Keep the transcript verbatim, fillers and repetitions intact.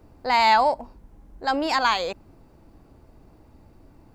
แล้วแล้วมีอะไร